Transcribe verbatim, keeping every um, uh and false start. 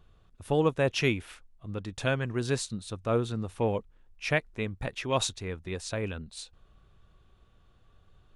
The fall of their chief and the determined resistance of those in the fort checked the impetuosity of the assailants.